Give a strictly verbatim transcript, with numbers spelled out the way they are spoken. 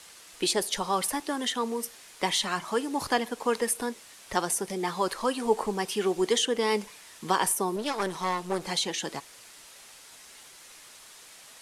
بیش از چهارصد دانش آموز در شهرهای مختلف کردستان توسط نهادهای حکومتی ربوده شدند و اسامی آنها منتشر شده.